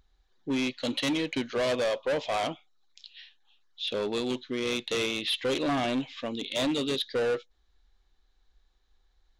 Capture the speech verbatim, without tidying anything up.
we continue to draw the profile. So we will create a straight line from the end of this curve